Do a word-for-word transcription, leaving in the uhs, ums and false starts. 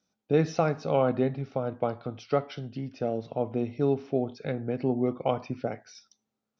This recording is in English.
Their sites are identified by construction details of their hill forts and metalwork artifacts.